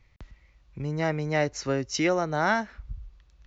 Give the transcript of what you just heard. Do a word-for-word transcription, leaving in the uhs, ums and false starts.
меня меняет свое тело на